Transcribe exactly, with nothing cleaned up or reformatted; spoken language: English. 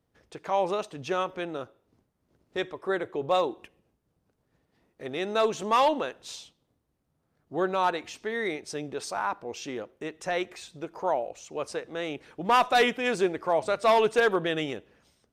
to cause us to jump in the hypocritical boat. And in those moments, we're not experiencing discipleship. It takes the cross. What's that mean? Well, my faith is in the cross. That's all it's ever been in.